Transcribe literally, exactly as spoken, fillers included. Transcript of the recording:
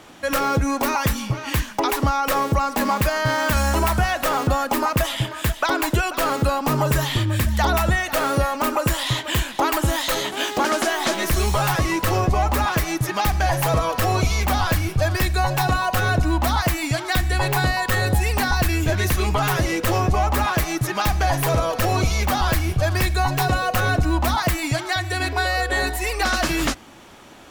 Hello Dubai, after my long France, do my best, do my best, go go, do my best. Buy me joke, go go, mademoiselle. Jalale, go go, mademoiselle, mademoiselle, mademoiselle. And it's Dubai, go go, bright, it's my best, hello, go Dubai. Let me go to Dubai, and you tell me my head is tingali. Let me Dubai, go go, bright, it's my best, hello, go Dubai. Let me go to Dubai, and you tell me my head is tingali.